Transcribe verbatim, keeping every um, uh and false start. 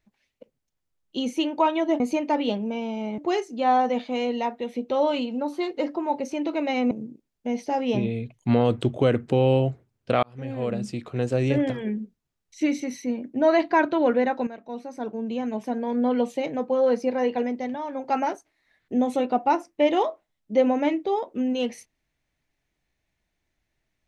Y cinco años de, me sienta bien. Me, pues ya dejé lácteos y todo y no sé, es como que siento que me, me está bien. Eh, como tu cuerpo trabaja mejor Mm, así con esa dieta. mm. Sí, sí, sí. No descarto volver a comer cosas algún día, no, o sea, no, no lo sé, no puedo decir radicalmente no, nunca más, no soy capaz, pero de momento ni